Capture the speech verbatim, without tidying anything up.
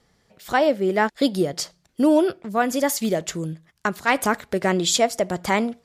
Freie Wähler regiert. Nun wollen sie das wieder tun. Am Freitag begannen die Chefs der Parteien